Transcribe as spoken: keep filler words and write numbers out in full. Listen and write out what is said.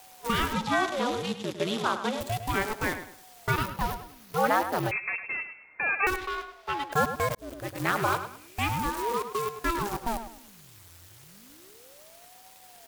નવની ચૂંટણીમાં પણ થોડા સમય ઘટનામાં